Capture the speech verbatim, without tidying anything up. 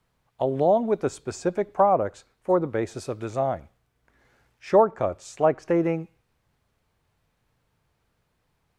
along with the specific products for the basis of design. Shortcuts like stating